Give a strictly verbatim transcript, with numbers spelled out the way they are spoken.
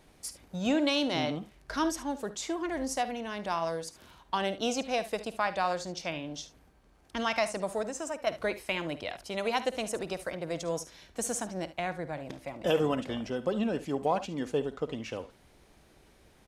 you name it, mm-hmm. comes home for two hundred seventy-nine dollars on an easy pay of fifty-five dollars and change. And like I said before, this is like that great family gift. You know, we have the things that we give for individuals. This is something that everybody in the family Everyone can enjoy. But you know, if you're watching your favorite cooking show,